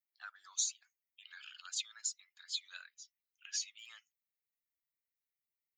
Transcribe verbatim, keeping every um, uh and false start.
a Beocia en las relaciones entre ciudades, recibían